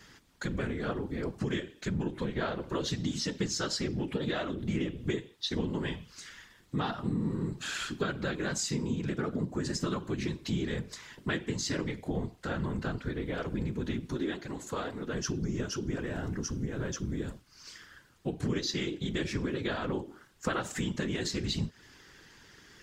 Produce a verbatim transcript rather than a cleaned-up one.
Che bel regalo che è, oppure che brutto regalo, però se, di, se pensasse che brutto regalo direbbe, secondo me, ma mh, guarda, grazie mille, però comunque sei stato troppo gentile, ma è il pensiero che conta, non tanto il regalo, quindi potevi, potevi anche non farmelo, dai, su via, su via Leandro, su via, dai, su via. Oppure se gli piace quel regalo farà finta di essere disinteressato.